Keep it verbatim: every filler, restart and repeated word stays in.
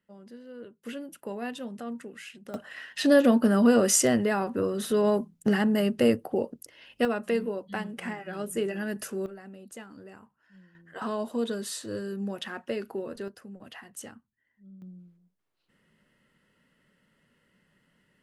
哦，就是不是国外这种当主食的，是那种可能会有馅料，比如说蓝莓贝果，要把贝果掰开，然后自己在上面涂蓝莓酱料，然后或者是抹茶贝果就涂抹茶酱。